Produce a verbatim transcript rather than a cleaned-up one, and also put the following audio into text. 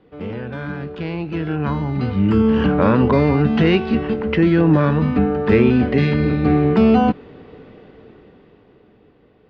And I can't get along with you. I'm gonna take you to your mama, baby.